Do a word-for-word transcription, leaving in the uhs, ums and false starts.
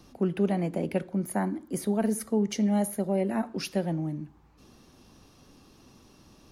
kulturan eta ikerkuntzan izugarrizko hutsunea zegoela uste genuen.